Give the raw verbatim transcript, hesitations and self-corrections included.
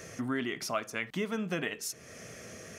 Really exciting. Given that it's